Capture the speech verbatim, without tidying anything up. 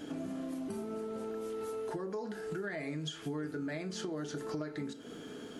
Corbelled drains were the main source of collecting